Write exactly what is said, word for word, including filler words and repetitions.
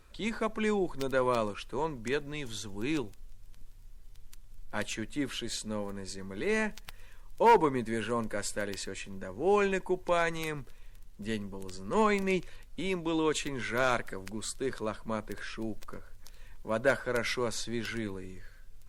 Таких оплеух надавало, что он, бедный, взвыл. Очутившись снова на земле, оба медвежонка остались очень довольны купанием. День был знойный, им было очень жарко в густых лохматых шубках. Вода хорошо освежила их.